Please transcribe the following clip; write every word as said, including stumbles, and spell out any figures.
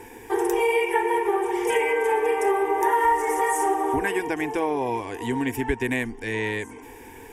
Un ayuntamiento y un municipio tiene eh,